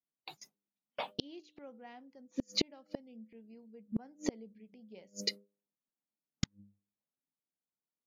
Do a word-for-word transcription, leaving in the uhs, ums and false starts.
Each program consisted of an interview with one celebrity guest.